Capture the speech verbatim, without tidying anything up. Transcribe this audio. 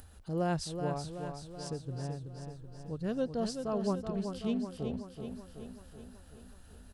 Alas, wife, said the man, whatever dost thou want to be king for?